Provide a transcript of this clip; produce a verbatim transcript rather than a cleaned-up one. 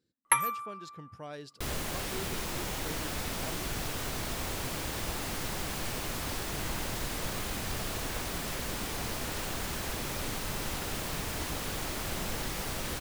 The hedge fund is comprised of